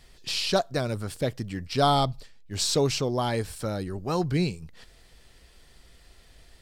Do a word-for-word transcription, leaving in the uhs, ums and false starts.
shutdown have affected your job, your social life, uh, your well-being.